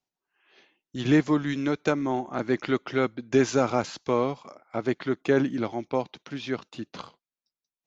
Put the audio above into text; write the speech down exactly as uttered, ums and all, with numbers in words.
Il évolue notamment avec le club d'Ezaraspor avec lequel il remporte plusieurs titres.